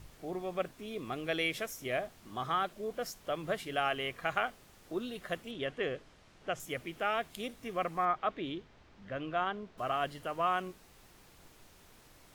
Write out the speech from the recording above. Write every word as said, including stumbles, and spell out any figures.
पूर्ववर्ती मंगलेशस्य महाकूटस्तंभशिलालेखः उल्लिखति यत् तस्य पिता कीर्तिवर्मा अपि गङ्गान् पराजितवान्।